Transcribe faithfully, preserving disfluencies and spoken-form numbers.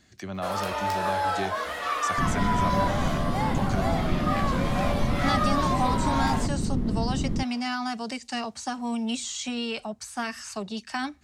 Naozaj v tých vodách, kde sa chceme zabrať konkrétne príjemne. Na dennú konzumáciu sú dôležité minerálne vody, ktoré obsahujú nižší obsah sodíka.